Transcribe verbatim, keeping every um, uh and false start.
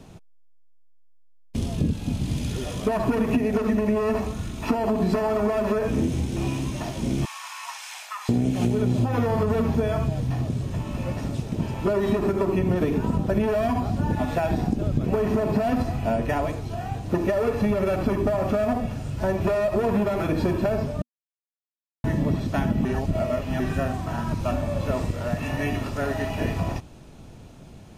Doktor iki İdo gibi diye trouble design all over it. With a spoiler on the roof there. Very different looking Mini. And you are? I'm Taz. Where are you from, Taz? Uh, Gatwick. From Gatwick, so you haven't had too far to travel. And uh, what have you done to this, Taz? It was a standard deal about years ago, and I've done it myself. Uh, in need of a very good kit.